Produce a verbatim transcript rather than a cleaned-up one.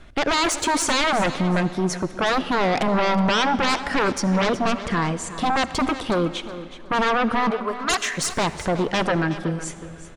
At last two sour-looking monkeys with gray hair and wearing long black coats and white neckties came up to the cage, where they were greeted with much respect by the other monkeys.